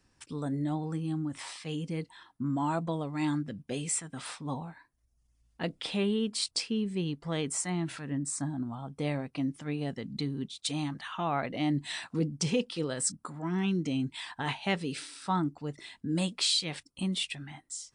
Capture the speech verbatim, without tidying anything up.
linoleum with faded marble around the base of the floor. A cage T V played Sanford and Son while Derek and three other dudes jammed hard and ridiculous, grinding a heavy funk with makeshift instruments.